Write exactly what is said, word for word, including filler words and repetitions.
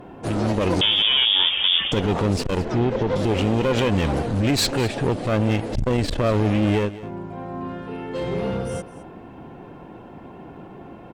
bardzo tego koncertu pod dużym wrażeniem. Bliskość od pani Stanisławy Lijet.